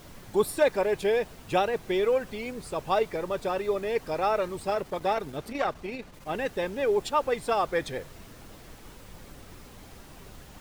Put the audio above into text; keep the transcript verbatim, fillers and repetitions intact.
ગુસ્સે કરે છે જ્યારે પેરોલ ટીમ સફાઈ કર્મચારીઓને કરાર અનુસાર પગાર નથી આપતી અને તેમને ઓછા પૈસા આપે છે.